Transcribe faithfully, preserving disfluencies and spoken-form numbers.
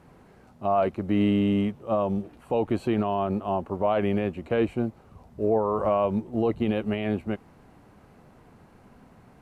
Uh, it could be um, focusing on, on providing education or um, looking at management